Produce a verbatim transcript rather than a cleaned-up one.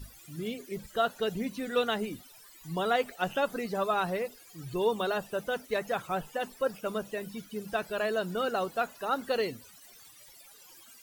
मी इतका कधी चिडलो नाही. मला एक असा फ्रीज हवा आहे जो मला सतत त्याच्या हास्यास्पद समस्यांची चिंता करायला न लावता काम करेल.